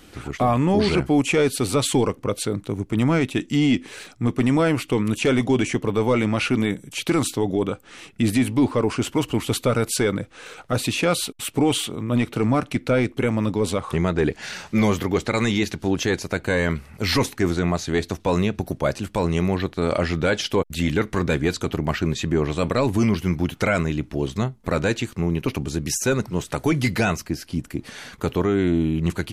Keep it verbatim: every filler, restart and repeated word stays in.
А оно уже... уже получается за сорок процентов, вы понимаете, и мы понимаем, что в начале года еще продавали машины две тысячи четырнадцатого года, и здесь был хороший спрос, потому что старые цены, а сейчас спрос на некоторые марки тает прямо на глазах. И модели. Но, с другой стороны, если получается такая жесткая взаимосвязь, то вполне покупатель вполне может ожидать, что дилер, продавец, который машину себе уже забрал, вынужден будет рано или поздно продать их, ну, не то чтобы за бесценок, но с такой гигантской скидкой, которой ни в каких